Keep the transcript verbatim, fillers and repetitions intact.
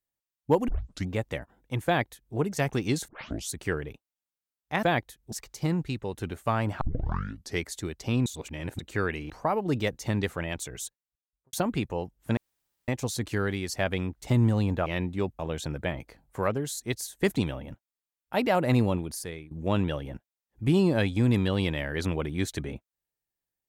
What would to get there? In fact, what exactly is security? In fact, ask ten people to define how long it takes to attain security. Probably get ten different answers. For some people, financial security is having ten million dollars in the bank. For others, it's fifty million dollars. I doubt anyone would say one million dollars. Being a unimillionaire isn't what it used to be.